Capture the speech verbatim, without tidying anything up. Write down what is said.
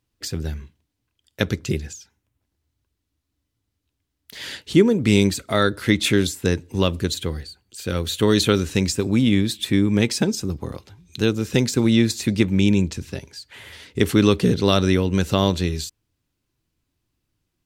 of them. Epictetus. Human beings are creatures that love good stories. So stories are the things that we use to make sense of the world. They're the things that we use to give meaning to things. If we look at a lot of the old mythologies,